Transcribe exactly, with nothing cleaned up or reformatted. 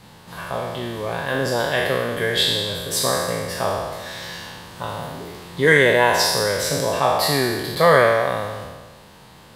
how do uh, Amazon Echo integration with the SmartThings Hub? Uh, Yuri had asked for a simple how-to tutorial on